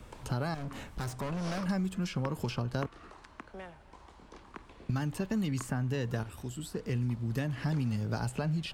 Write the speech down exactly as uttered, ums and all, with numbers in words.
ترن، پس قانون من هم میتونه شما رو خوشحال‌تر. منطق نویسنده در خصوص علمی بودن همینه و اصلا هیچ